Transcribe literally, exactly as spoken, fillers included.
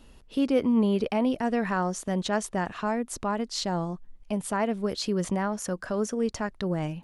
He didn't need any other house than just that hard spotted shell, inside of which he was now so cozily tucked away.